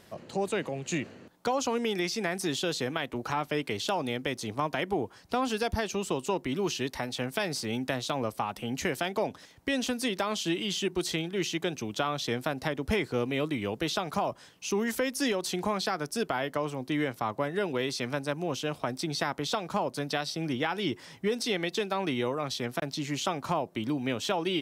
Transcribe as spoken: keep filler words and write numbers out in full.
脱罪工具。 高雄一名离姓男子涉嫌卖毒咖啡给少年，被警方逮捕。当时在派出所做笔录时坦承犯行，但上了法庭却翻供，辩称自己当时意识不清。律师更主张嫌犯态度配合，没有理由被上铐，属于非自由情况下的自白。高雄地院法官认为，嫌犯在陌生环境下被上铐，增加心理压力，原警也没正当理由让嫌犯继续上铐，笔录没有效力。